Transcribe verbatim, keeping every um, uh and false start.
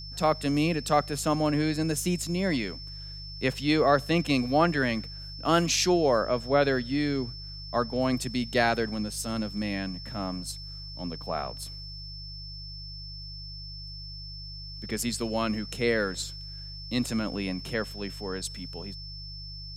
talk to me, to talk to someone who's in the seats near you. If you are thinking, wondering, unsure of whether you are going to be gathered when the Son of Man comes on the clouds. Because he's the one who cares intimately and carefully for his people. He's